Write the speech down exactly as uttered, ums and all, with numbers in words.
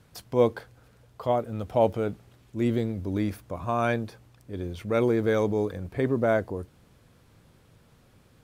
This book, Caught in the Pulpit, Leaving Belief Behind. It is readily available in paperback or